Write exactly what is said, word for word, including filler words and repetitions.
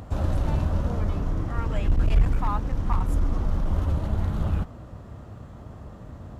Morning, early, eight o'clock if possible.